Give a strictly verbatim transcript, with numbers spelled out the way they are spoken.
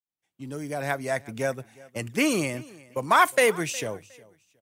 You know you got to have your act together. And then, but my favorite show